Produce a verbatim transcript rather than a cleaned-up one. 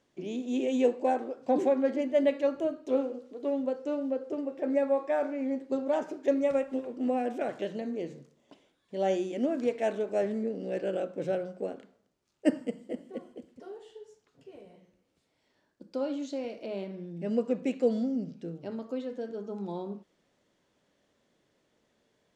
E ia o carro, conforme a gente anda naquele todo, tumba, tumba, tumba, caminhava o carro e a gente com o braço caminhava como as vacas na mesma. E lá ia, não havia carros ou quase nenhum, não era lá para usar um quadro. Tojos, o que é? Tojos é, é... É uma coisa que picam muito. É uma coisa do, do monte.